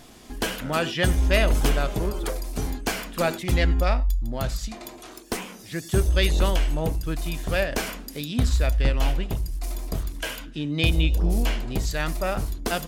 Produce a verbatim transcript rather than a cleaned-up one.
Moi, j'aime faire de la photo. Toi, tu n'aimes pas? Moi, si. Je te présente mon petit frère, et il s'appelle Henri. Il n'est ni court, ni sympa.